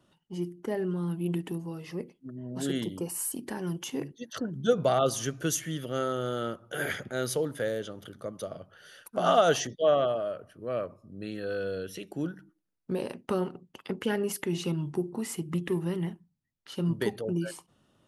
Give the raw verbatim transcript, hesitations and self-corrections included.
J'ai tellement envie de te voir jouer parce que tu étais Oui, si talentueux. des trucs de base, je peux suivre un un solfège, un truc comme ça. Ouais. Pas je suis pas tu vois? Mais heu, c'est cool. Mais par- un pianiste que j'aime beaucoup, c'est Beethoven, hein. J'aime beaucoup les... Beethoven.